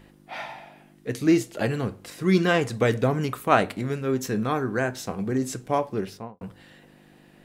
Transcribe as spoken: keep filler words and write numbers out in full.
at least, I don't know, Three Nights by Dominic Fike, even though it's not a rap song, but it's a popular song.